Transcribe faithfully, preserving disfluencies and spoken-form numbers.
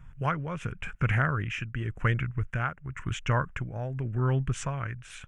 Why was it that Harry should be acquainted with that which was dark to all the world besides?